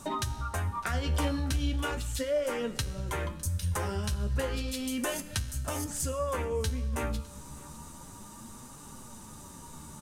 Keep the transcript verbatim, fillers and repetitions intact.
I can be myself again. Ah, baby, I'm sorry.